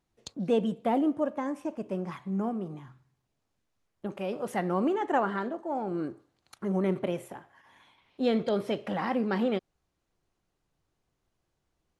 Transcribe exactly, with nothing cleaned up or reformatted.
de vital importancia que tengas nómina. ¿Ok? O sea, nómina trabajando con, en una empresa. Y entonces, claro, imagínense.